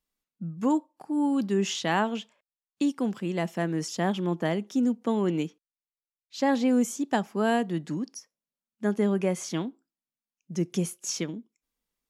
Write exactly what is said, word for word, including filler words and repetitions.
beaucoup de charges, y compris la fameuse charge mentale qui nous pend au nez. Chargée aussi parfois de doutes, d'interrogations, de questions.